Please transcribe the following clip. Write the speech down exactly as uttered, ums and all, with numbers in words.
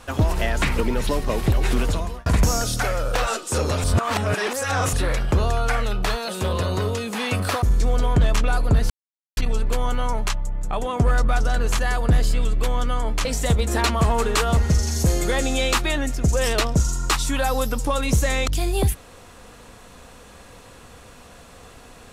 The whole ass, there'll be no slowpoke. Do the talk. Buster, I heard it sounds great. Blood on the dance floor, Louis V car. You went on that block when that shit was going on. I wasn't worried about the other side when that shit was going on. It's every time I hold it up. Granny ain't feeling too well. Shoot out with the police saying, can you